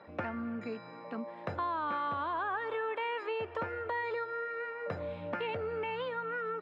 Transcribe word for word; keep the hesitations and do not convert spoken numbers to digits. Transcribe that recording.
പട്ടം കിട്ടും ആരുടെ വിതുമ്പലും എന്നെയും